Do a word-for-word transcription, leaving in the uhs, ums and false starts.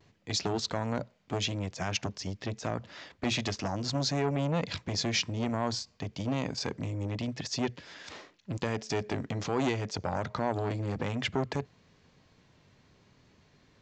ist losgegangen. Du hast irgendwie zehn Stutz Eintritt gezahlt, bist in das Landesmuseum rein. Ich bin sonst niemals dort rein, das hat mich irgendwie nicht interessiert. Und dann hat's dort im Foyer hat's eine Bar gehabt, wo irgendwie eine Band gespielt hat.